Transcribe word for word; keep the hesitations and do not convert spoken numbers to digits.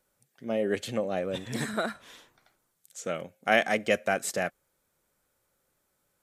my original island. So I, I get that step.